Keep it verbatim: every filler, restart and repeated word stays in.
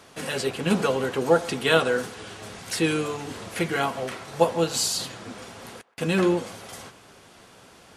as a canoe builder to work together to figure out well, what was canoe